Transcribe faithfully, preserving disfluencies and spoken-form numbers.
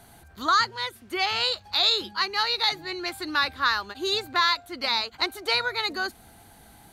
Vlogmas day eight. I know you guys been missing my Kyle. He's back today, and today we're gonna go